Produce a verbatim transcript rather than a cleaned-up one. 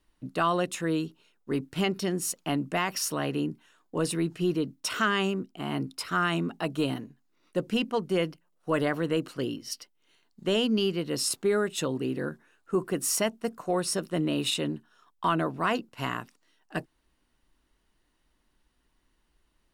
idolatry, repentance, and backsliding was repeated time and time again. The people did whatever they pleased. They needed a spiritual leader who could set the course of the nation on a right path